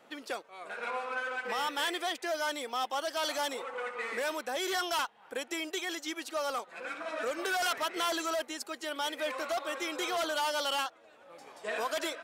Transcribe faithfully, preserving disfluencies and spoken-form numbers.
మా మేనిఫెస్టో కానీ మా పథకాలు కానీ మేము ధైర్యంగా ప్రతి ఇంటికి వెళ్ళి చూపించుకోగలం. రెండు వేల పద్నాలుగులో తీసుకొచ్చిన మేనిఫెస్టోతో ప్రతి ఇంటికి వాళ్ళు రాగలరా? ఒకటి